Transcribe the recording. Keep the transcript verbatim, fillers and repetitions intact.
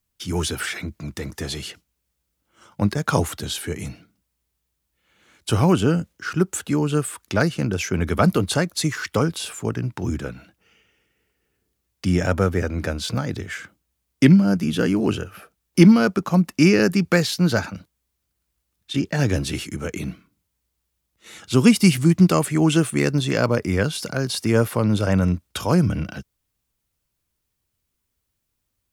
Josef schenken, denkt er sich. Und er kauft es für ihn. Zu Hause schlüpft Josef gleich in das schöne Gewand und zeigt sich stolz vor den Brüdern. Die aber werden ganz neidisch. Immer dieser Josef. Immer bekommt er die besten Sachen. Sie ärgern sich über ihn. So richtig wütend auf Josef werden sie aber erst, als der von seinen Träumen erzählt.